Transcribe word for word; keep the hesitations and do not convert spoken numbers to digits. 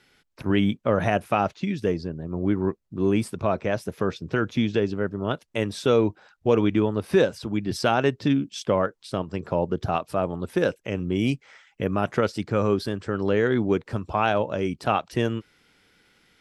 three or had five Tuesdays in them. And we re- release the podcast the first and third Tuesdays of every month. And so what do we do on the fifth? So we decided to start something called the Top Five on the Fifth. And me and my trusty co-host intern Larry would compile a top ten